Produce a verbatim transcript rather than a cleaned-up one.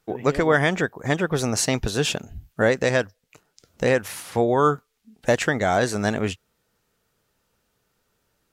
Look at where Hendrick Hendrick was in the same position, right? They had they had four veteran guys, and then it was